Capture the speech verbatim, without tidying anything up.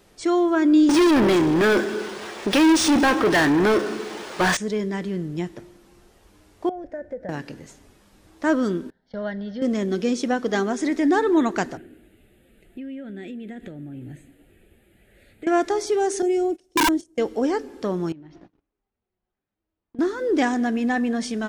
しょうわにじゅうねんの原子爆弾の忘れなりゅんにゃと、こう歌ってたわけです。多分しょうわにじゅうねんの原子爆弾忘れてなるものかというような意味だと思います。で、私はそれを聞きまして、おやっと思いました。なんであんな南の島